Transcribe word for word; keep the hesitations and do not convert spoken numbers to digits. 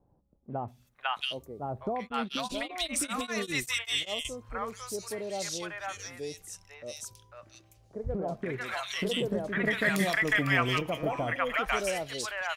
Da. Da. Ok. Da, stop simplicity. Vreau să spuneți ce părere aveți. Cred că nu i-a plăcut. Cred că nu i-a plăcut mult. Cred că a plecat.